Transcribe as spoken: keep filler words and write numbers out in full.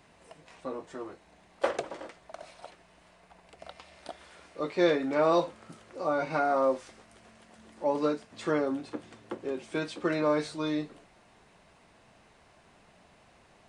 Final Trumpet. Okay, now I have all that trimmed. It fits pretty nicely.